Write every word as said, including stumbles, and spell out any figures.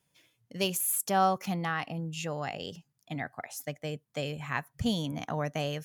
they still cannot enjoy intercourse. Like they, they have pain or they've